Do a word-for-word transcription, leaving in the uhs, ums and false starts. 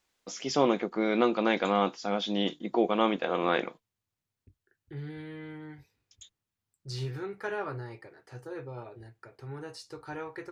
好きそうな曲なんかないかなって探しに行こうかなみたいなのないの？うーん、自分からはないかな。例えば、なんか友達とカラオケと